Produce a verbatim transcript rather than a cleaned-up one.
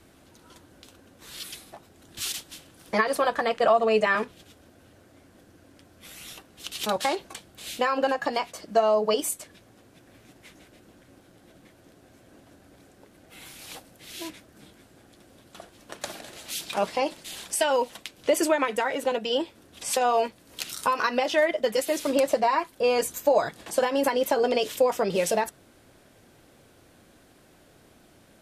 And I just want to connect it all the way down. Okay. Now I'm going to connect the waist. Okay. So this is where my dart is going to be. So um, I measured the distance from here to that is four. So that means I need to eliminate four from here. So that's